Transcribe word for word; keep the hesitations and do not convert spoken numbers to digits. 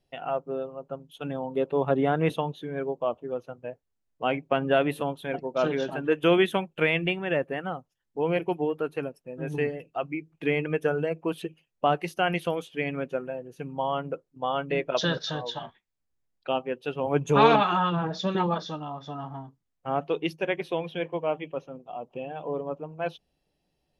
आप मतलब सुने होंगे तो हरियाणवी सॉन्ग्स भी मेरे को काफी पसंद है। बाकी पंजाबी सॉन्ग्स मेरे को अच्छा काफी अच्छा। पसंद है, जो भी सॉन्ग ट्रेंडिंग में रहते हैं ना वो मेरे को बहुत अच्छे लगते हैं। जैसे हम्म। अभी ट्रेंड में चल रहे हैं कुछ पाकिस्तानी सॉन्ग्स, ट्रेंड में चल रहे हैं, जैसे मांड मांड एक अच्छा आपने अच्छा सुना होगा, अच्छा। काफी अच्छा सॉन्ग है, हाँ झोल। हाँ हाँ, सुना हुआ सुना हुआ सुना हाँ। हाँ, तो इस तरह के सॉन्ग्स मेरे को काफी पसंद आते हैं, और मतलब मैं